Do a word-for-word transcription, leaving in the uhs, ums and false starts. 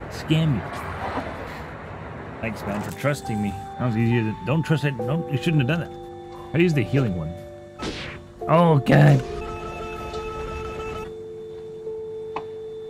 Scam you. Thanks, man, for trusting me. That was easier than, don't trust it. Don't, you shouldn't have done that. I used the healing one. Oh, God.